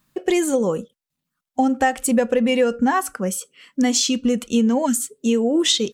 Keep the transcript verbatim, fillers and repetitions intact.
и призлой. Он так тебя проберет насквозь, нащиплет и нос, и уши,